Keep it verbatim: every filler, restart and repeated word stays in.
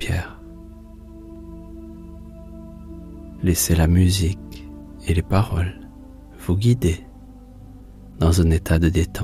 pierre. Laissez la musique et les paroles vous guider dans un état de détente.